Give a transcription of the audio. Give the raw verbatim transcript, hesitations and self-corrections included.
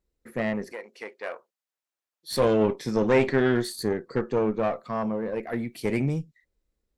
fan is getting kicked out. So to the Lakers, to crypto dot com, like, are you kidding me?